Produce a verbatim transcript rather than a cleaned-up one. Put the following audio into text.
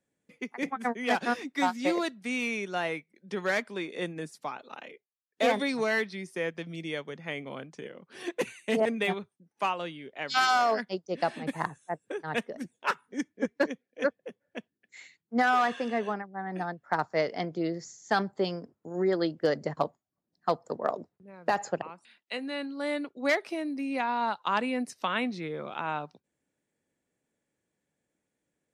Yeah, because you would be like directly in the spotlight. Yeah. Every word you said, the media would hang on to, and yeah. they would follow you everywhere. Oh, they dig up my past. That's not good. No, I think I want to run a nonprofit and do something really good to help help the world. Yeah, that's, that's what awesome. I. And then, Lynn, where can the uh, audience find you? Uh,